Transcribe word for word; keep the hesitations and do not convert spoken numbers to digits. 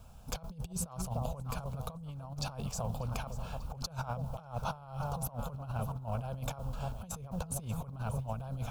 ครับมีพี่สาวสองคนครับแล้วก็มีน้องชายอีกสองคนครับผมจะหาพาทั้งสองคนมาหาคุณหมอได้ไหมครับไม่สิครับทั้งสี่คนมาหาคุณหมอได้ไหมครับ